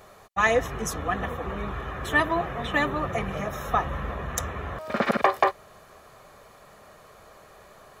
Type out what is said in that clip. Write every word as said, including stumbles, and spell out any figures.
Life is wonderful. Travel, travel, and have fun.